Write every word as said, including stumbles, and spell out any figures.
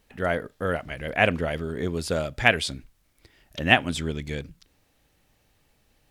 Driver, or not Matt Driver, Adam Driver. It was uh, Patterson, and that one's really good.